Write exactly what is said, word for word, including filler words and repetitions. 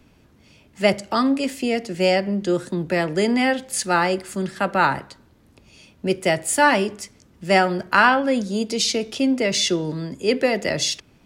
wird angeführt werden durch den Berliner Zweig von Chabad. Mit der Zeit werden alle jüdischen Kinderschulen über der Stadt